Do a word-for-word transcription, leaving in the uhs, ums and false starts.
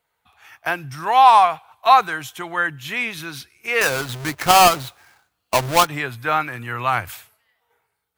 and draw others to where Jesus is because of what he has done in your life.